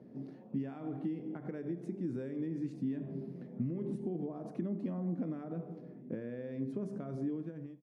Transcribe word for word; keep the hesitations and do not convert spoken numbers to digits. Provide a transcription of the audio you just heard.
de água que, acredite se quiser, ainda existia muitos povoados que não tinham água encanada é, em suas casas, e hoje a gente